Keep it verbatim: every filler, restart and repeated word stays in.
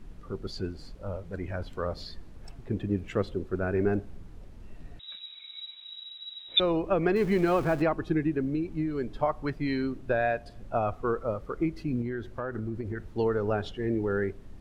purposes uh, that he has for us. Continue to trust him for that. Amen. So uh, many of you know I've had the opportunity to meet you and talk with you that uh, for uh, for eighteen years prior to moving here to Florida last January,